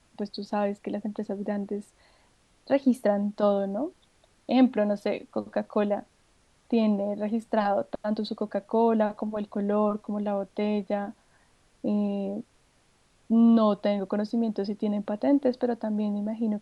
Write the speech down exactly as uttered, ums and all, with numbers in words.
pues tú sabes que las empresas grandes registran todo, ¿no? Ejemplo, no sé, Coca-Cola tiene registrado tanto su Coca-Cola como el color, como la botella. eh, no tengo conocimiento si tienen patentes, pero también me imagino